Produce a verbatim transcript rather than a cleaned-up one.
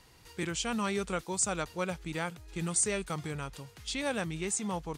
Pero ya no hay otra cosa a la cual aspirar que no sea el campeonato. Llega la milésima oportunidad